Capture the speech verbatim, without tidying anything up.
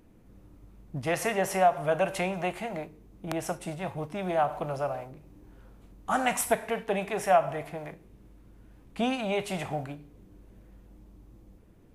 जैसे जैसे आप वेदर चेंज देखेंगे ये सब चीजें होती हुई आपको नजर आएंगी। अनएक्सपेक्टेड तरीके से आप देखेंगे कि ये चीज होगी।